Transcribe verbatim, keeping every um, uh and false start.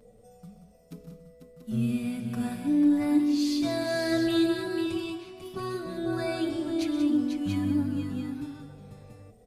月光了下面的风味中有